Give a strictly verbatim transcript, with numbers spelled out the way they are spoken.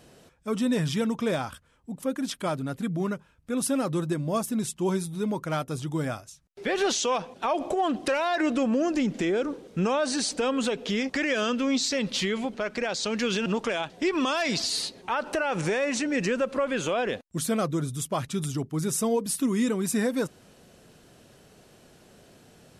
é o de energia nuclear, o que foi criticado na tribuna pelo senador Demóstenes Torres, do Democratas de Goiás. Veja só, ao contrário do mundo inteiro, nós estamos aqui criando um incentivo para a criação de usina nuclear. E mais, através de medida provisória. Os senadores dos partidos de oposição obstruíram e se revestaram